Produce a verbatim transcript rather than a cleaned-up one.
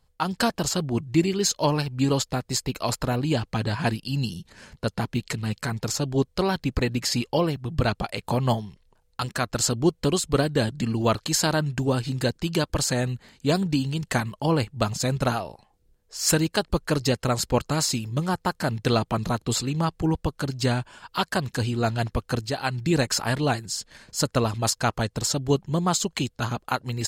Angka tersebut dirilis oleh Biro Statistik Australia pada hari ini, tetapi kenaikan tersebut telah diprediksi oleh beberapa ekonom. Angka tersebut terus berada di luar kisaran dua hingga tiga persen yang diinginkan oleh Bank Sentral. Serikat Pekerja Transportasi mengatakan delapan ratus lima puluh pekerja akan kehilangan pekerjaan di Rex Airlines setelah maskapai tersebut memasuki tahap administrasi